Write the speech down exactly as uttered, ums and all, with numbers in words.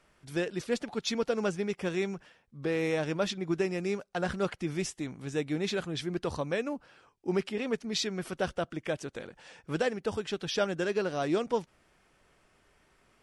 ולפני שאתם קודשים אותנו מאזינים יקרים בהרימה של ניגודי עניינים, אנחנו אקטיביסטים, וזה הגיוני שאנחנו יושבים בתוך עמנו, ומכירים את מי שמפתח את האפליקציות האלה. ודאי, מתוך רגשות השם נדלג על הרעיון פה,